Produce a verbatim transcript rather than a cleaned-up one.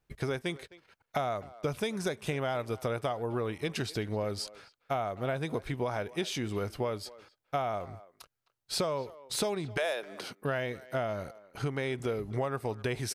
because I think um, the things that came out of this that I thought were really interesting was, um, and I think what people had issues with was, um, so Sony Bend, right, uh, who made the wonderful Days